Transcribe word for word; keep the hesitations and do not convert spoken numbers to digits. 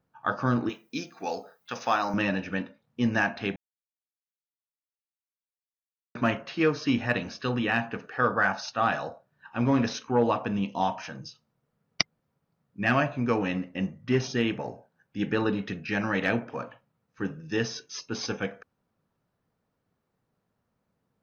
are currently equal to file management in that table. With my T O C heading still the active paragraph style, I'm going to scroll up in the options. Now I can go in and disable the ability to generate output for this specific